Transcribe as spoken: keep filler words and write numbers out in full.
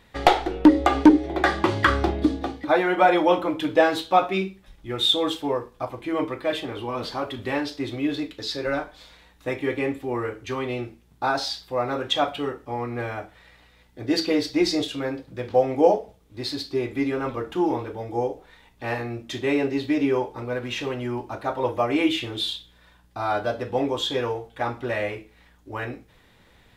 Hi everybody, welcome to Dance Puppy, your source for Afro-Cuban percussion as well as how to dance this music, et cetera. Thank you again for joining us for another chapter on, uh, in this case, this instrument, the bongo. This is the video number two on the bongo. And today in this video, I'm going to be showing you a couple of variations uh, that the bongocero can play when